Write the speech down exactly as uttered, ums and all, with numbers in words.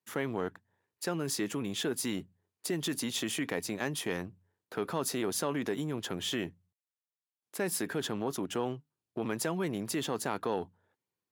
Framework 将能协助您设计、建制及持续改进安全、可靠且有效率的应用程式。在此课程模组中，我们将为您介绍架构、